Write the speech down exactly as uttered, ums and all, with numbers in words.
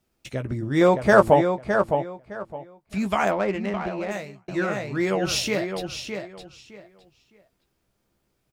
You got to be real careful. Real careful. Real careful. If you violate an N D A, you're real shit. Real shit.